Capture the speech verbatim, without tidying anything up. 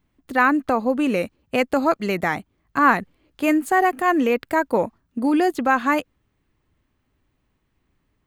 ᱛᱨᱟᱱ ᱛᱚᱦᱚᱵᱤᱞ ᱮ ᱮᱛᱚᱦᱚᱵ ᱞᱮᱫᱟᱭ ᱟᱨ ᱠᱮᱱᱥᱟᱨ ᱟᱠᱟᱱ ᱞᱮᱴᱠᱟ ᱠᱚ ᱜᱩᱞᱟᱹᱪ ᱵᱟᱦᱟᱭ